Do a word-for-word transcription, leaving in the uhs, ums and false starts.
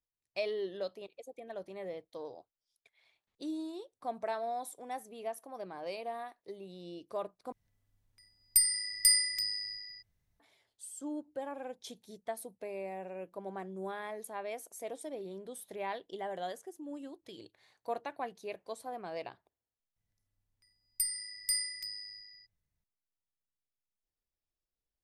Él lo tiene, esa tienda lo tiene de todo. Y compramos unas vigas como de madera, y cor- com- súper chiquita, súper como manual, ¿sabes? Cero se veía industrial y la verdad es que es muy útil. Corta cualquier cosa de madera.